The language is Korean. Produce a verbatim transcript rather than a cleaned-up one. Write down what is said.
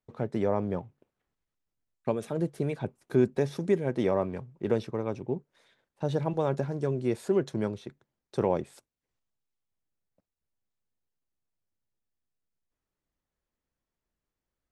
할 때 열한 명. 그러면 상대팀이 가, 그때 수비를 할 때 열한 명. 이런 식으로 해가지고 사실 한 번 할 때 한 경기에 스물두 명씩 들어와 있어.